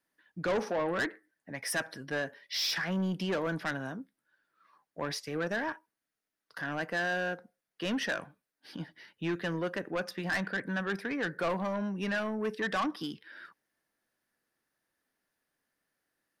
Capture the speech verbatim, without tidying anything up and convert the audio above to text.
go forward and accept the shiny deal in front of them, or stay where they're at. It's kind of like a game show. You can look at what's behind curtain number three, or go home, you know, with your donkey.